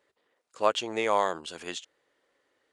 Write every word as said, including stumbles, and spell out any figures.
clutching the arms of his